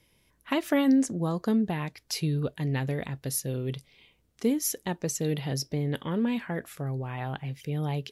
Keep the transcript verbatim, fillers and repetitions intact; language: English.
Hi friends, welcome back to another episode. This episode has been on my heart for a while. I feel like